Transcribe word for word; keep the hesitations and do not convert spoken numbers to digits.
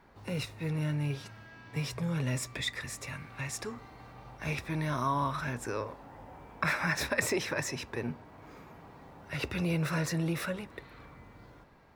Ich bin ja nicht, nicht nur lesbisch, Christian, weißt du? Ich bin ja auch, also, was weiß ich, was ich bin. Ich bin jedenfalls in Liv verliebt.